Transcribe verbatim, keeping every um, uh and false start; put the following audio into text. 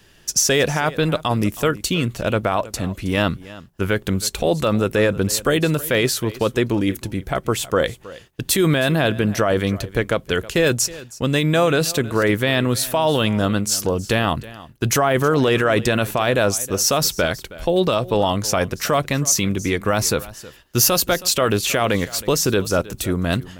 say it happened on the thirteenth at about ten p m The victims told them that they had been sprayed in the face with what they believed to be pepper spray. The two men had been driving to pick up their kids when they noticed a gray van was following them and slowed down. The driver, later identified as the suspect, pulled up alongside the truck and seemed to be aggressive. The suspect started shouting explicitives at the two men,